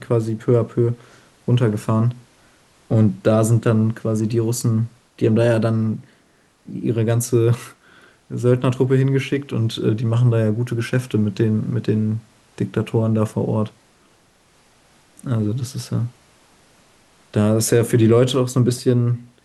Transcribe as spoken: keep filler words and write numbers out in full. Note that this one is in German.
quasi peu à peu runtergefahren. Und da sind dann quasi die Russen, die haben da ja dann ihre ganze Söldnertruppe hingeschickt und äh, die machen da ja gute Geschäfte mit den, mit den Diktatoren da vor Ort. Also das ist ja, da ist ja für die Leute auch so ein bisschen